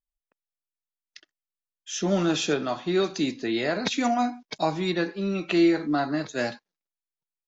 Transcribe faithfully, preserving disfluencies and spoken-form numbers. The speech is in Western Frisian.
Soene se noch hieltyd tegearre sjonge of wie dat ienkear mar net wer?